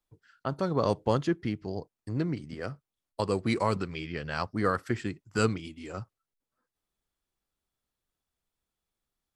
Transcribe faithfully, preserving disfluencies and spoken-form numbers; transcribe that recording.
I'm talking about a bunch of people in the media, although we are the media now. We are officially the media.